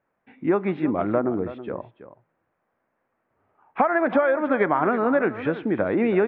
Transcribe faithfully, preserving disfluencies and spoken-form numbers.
여기지 말라는 것이죠. 하나님은 저와 여러분들에게 많은 은혜를 주셨습니다. 이미